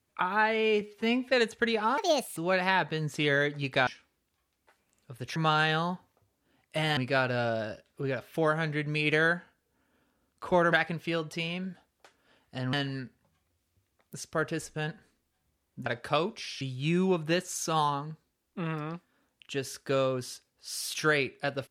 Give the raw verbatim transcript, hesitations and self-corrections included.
I think that it's pretty obvious what happens here. You got of the mile, and we got a we got a four hundred meter quarterback and field team, and then this participant got a coach. The U of this song mm-hmm. just goes straight at the